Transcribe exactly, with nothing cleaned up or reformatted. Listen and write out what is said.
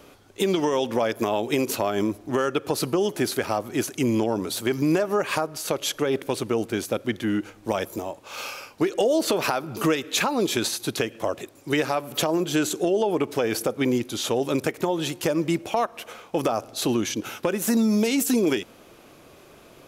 in the world right now, in time, where the possibilities we have is enormous. We've never had such great possibilities that we do right now. We also have great challenges to take part in. We have challenges all over the place that we need to solve, and technology can be part of that solution. But it's amazingly